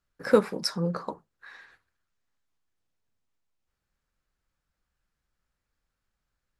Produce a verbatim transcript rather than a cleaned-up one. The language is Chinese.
客服窗口。